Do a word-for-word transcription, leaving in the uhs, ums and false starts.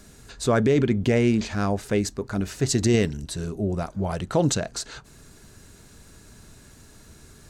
So I'd be able to gauge how Facebook kind of fitted in to all that wider context.